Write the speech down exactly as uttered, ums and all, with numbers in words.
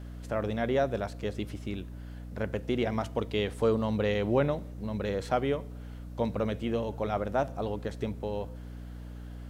extraordinaria, de las que es difícil repetir, y además porque fue un hombre bueno, un hombre sabio, comprometido con la verdad, algo que es tiempo